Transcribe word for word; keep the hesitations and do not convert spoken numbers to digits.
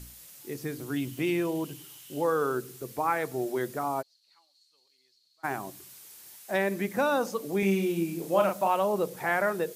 It's his revealed word, the Bible, where God's counsel is found. And because we want to follow the pattern that